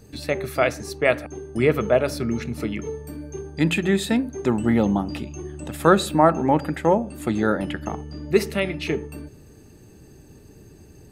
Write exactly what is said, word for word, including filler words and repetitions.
sacrificing spare time, we have a better solution for you. Introducing the Real Monkey, the first smart remote control for your intercom. This tiny chip